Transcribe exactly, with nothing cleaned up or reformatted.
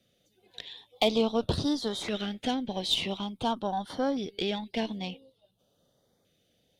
Elle est reprise sur un timbre sur un timbre en feuille et en carnet.